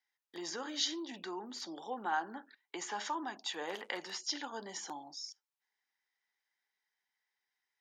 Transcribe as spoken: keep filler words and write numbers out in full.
Les origines du dôme sont romanes et sa forme actuelle est de style Renaissance.